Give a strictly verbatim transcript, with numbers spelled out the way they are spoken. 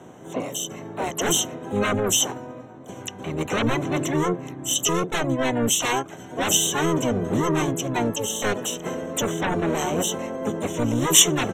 fish, Bartosz Iwanusza. And the comment between Steve and Iwanusza was signed in May nineteen ninety-six to formalize the affiliation of